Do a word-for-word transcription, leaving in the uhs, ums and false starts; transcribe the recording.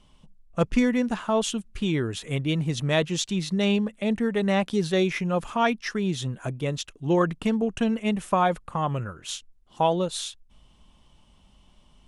appeared in the House of Peers, and in His Majesty's name entered an accusation of high treason against Lord Kimbolton and five commoners, Hollis,